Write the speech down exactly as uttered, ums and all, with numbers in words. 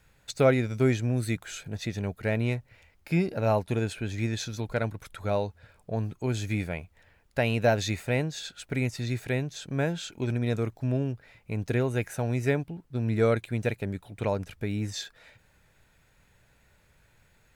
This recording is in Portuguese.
História de dois músicos nascidos na Ucrânia que, a dada altura das suas vidas, se deslocaram para Portugal, onde hoje vivem. Têm idades diferentes, experiências diferentes, mas o denominador comum entre eles é que são um exemplo do melhor que o intercâmbio cultural entre países